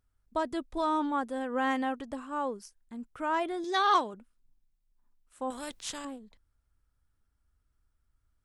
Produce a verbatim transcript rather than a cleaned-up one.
But the poor mother ran out of the house and cried aloud for her child.